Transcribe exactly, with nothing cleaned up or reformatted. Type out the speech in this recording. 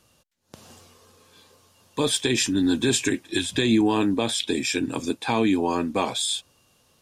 Bus station in the district is Taoyuan Bus Station of the Taoyuan Bus.